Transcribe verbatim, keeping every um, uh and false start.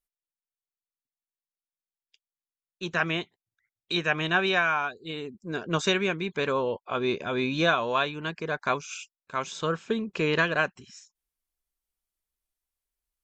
Y también, y también había, eh, no, no sé Airbnb, pero habi- había o hay una que era Couch, Couchsurfing que era gratis.